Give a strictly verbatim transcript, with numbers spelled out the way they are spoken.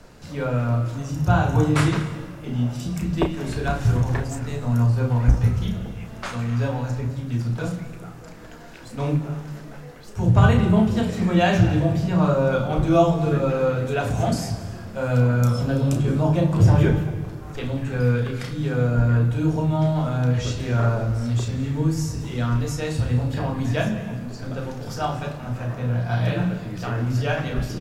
qui euh, n'hésitent pas à voyager et les difficultés que cela peut représenter dans leurs œuvres respectives, dans les œuvres respectives des auteurs. Donc, pour parler des vampires qui voyagent, ou des vampires euh, en dehors de, de la France, euh, on a donc Morgane Cossarieux, qui a donc euh, écrit euh, deux romans euh, chez, euh, chez Nemos et un essai sur les vampires en Louisiane. C'est notamment pour ça en fait qu'on a fait appel à elle, car la Louisiane est aussi